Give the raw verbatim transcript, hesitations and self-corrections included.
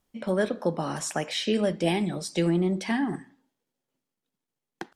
political boss like Sheila Daniels doing in town?